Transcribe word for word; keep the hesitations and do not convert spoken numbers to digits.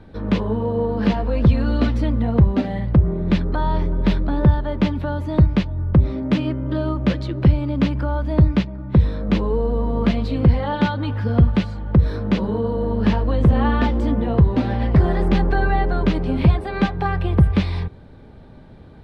Oh, how were you to know when my, my love had been frozen? Deep blue, but you painted me golden. Oh, and you held me close. Oh, how was I to know I could have spent forever with your hands in my pockets?